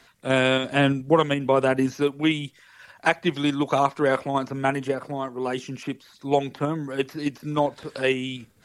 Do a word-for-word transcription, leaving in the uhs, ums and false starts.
Uh, and what I mean by that is that we actively look after our clients and manage our client relationships long term. It's it's not a